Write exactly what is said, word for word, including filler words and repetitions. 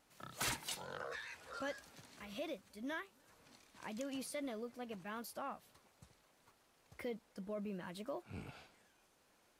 But I hit it, didn't I? I did what you said and it looked like it bounced off. Could the board be magical?